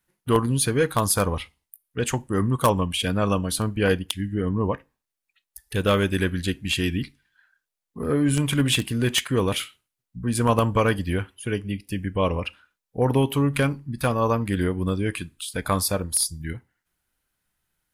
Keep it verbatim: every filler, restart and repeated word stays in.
Dördüncü seviye kanser var. Ve çok bir ömrü kalmamış. Yani nereden baksan bir aylık gibi bir ömrü var. Tedavi edilebilecek bir şey değil. Böyle üzüntülü bir şekilde çıkıyorlar. Bizim adam bara gidiyor. Sürekli gittiği bir bar var. Orada otururken bir tane adam geliyor. Buna diyor ki işte kanser misin diyor.